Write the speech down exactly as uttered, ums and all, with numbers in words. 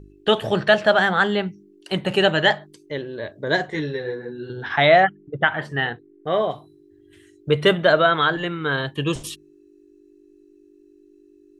تدخل تالتة بقى يا معلم. انت كده بدأت ال... بدأت ال- الحياة بتاع اسنان. اه. بتبدأ بقى يا معلم، آه، تدوس